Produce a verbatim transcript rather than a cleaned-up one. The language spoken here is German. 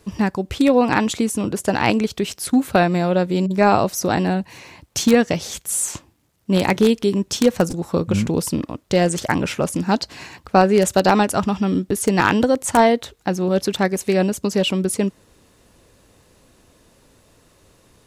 einer Gruppierung anschließen und ist dann eigentlich durch Zufall mehr oder weniger auf so eine Tierrechts, nee, A G gegen Tierversuche gestoßen, mhm. der sich angeschlossen hat. Quasi, das war damals auch noch ein bisschen eine andere Zeit. Also heutzutage ist Veganismus ja schon ein bisschen